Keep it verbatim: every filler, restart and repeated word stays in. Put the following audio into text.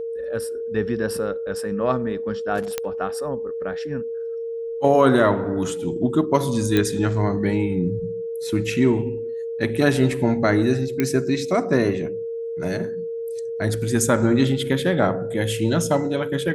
essa, devido a essa, essa enorme quantidade de exportação para a China? Olha, Augusto, o que eu posso dizer assim de uma forma bem sutil é que a gente, como país, a gente precisa ter estratégia, né? A gente precisa saber onde a gente quer chegar, porque a China sabe onde ela quer chegar.